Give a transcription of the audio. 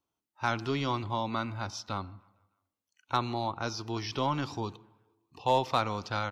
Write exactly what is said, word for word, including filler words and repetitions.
هر دوی آنها من هستم، اما از وجدان خود پا فراتر